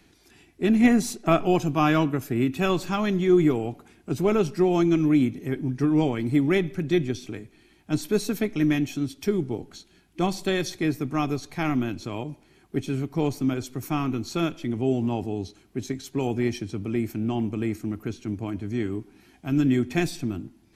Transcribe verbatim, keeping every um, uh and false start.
In his uh, autobiography, he tells how in New York, as well as drawing and read, uh, drawing, he read prodigiously, and specifically mentions two books, Dostoevsky's The Brothers Karamazov, which is, of course, the most profound and searching of all novels which explore the issues of belief and non-belief from a Christian point of view, and the New Testament.